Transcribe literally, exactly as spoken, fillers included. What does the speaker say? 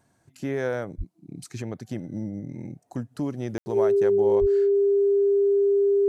Які, скажімо, такі культурні дипломатії або